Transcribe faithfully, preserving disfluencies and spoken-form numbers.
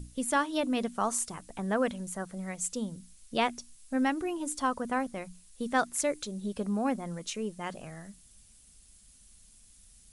He saw he had made a false step and lowered himself in her esteem. Yet, remembering his talk with Arthur, he felt certain he could more than retrieve that error.